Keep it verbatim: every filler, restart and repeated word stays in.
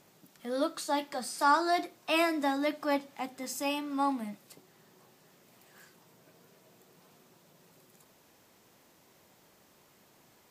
It looks like a solid and a liquid at the same moment.